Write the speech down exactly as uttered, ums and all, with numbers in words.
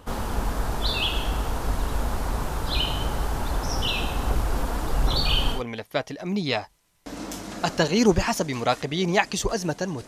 والملفات الأمنية. التغيير بحسب مراقبين يعكس أزمة